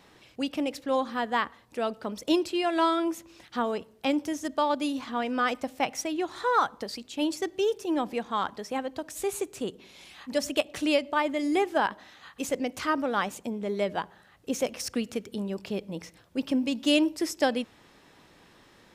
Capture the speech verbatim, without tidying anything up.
We can explore how that drug comes into your lungs, how it enters the body, how it might affect, say, your heart. Does it change the beating of your heart? Does it have a toxicity? Does it get cleared by the liver? Is it metabolized in the liver? Is it excreted in your kidneys? We can begin to study